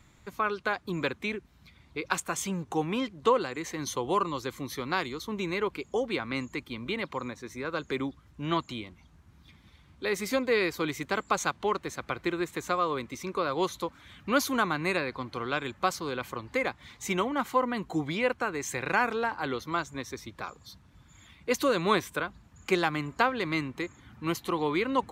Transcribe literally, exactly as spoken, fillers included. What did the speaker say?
Hace falta invertir eh, hasta cinco mil dólares en sobornos de funcionarios, un dinero que obviamente quien viene por necesidad al Perú no tiene. La decisión de solicitar pasaportes a partir de este sábado veinticinco de agosto no es una manera de controlar el paso de la frontera, sino una forma encubierta de cerrarla a los más necesitados. Esto demuestra que lamentablemente nuestro gobierno